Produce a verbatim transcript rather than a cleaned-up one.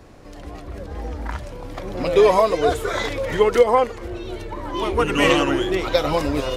I'm gonna do a hundred with it. You gonna do a hundred? What, what the man? I got a hundred with it.